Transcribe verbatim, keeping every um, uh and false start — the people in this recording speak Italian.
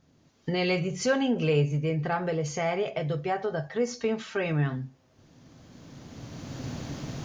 Nelle edizioni inglesi di entrambe le serie è doppiato da Crispin Freeman.